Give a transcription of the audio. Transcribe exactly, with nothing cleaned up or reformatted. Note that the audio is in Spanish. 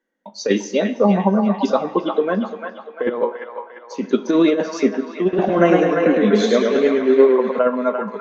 seiscientos más o menos, quizás un poquito menos, pero si tú tuvieras, si tú tuvieras una inversión, yo me digo comprarme una computadora